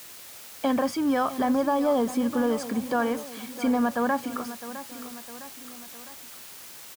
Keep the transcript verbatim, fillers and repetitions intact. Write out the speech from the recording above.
En recibió la medalla del Círculo de Escritores Cinematográficos.